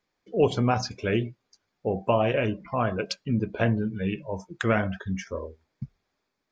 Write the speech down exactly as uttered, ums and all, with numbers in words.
automatically or by a pilot independently of ground control.